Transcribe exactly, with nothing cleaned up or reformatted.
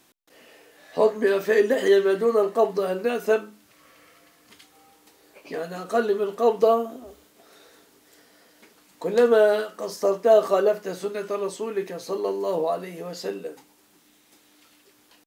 حكم إعفاء اللحية ما دون القبضة هل نأثم؟ يعني أقل من القبضة كلما قصرتها خالفت سنة رسولك صلى الله عليه وسلم.